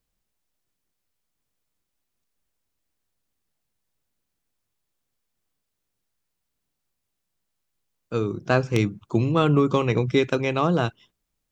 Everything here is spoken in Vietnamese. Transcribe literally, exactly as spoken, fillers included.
Ừ, tao thì cũng ờ, nuôi con này con kia, tao nghe nói là